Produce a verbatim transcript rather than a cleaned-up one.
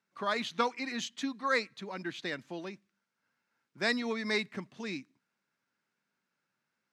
Christ, though it is too great to understand fully. Then you will be made complete